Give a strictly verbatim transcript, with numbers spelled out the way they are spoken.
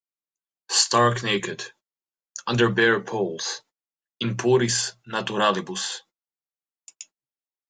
Stark naked, under bare poles, in podis naturalibus.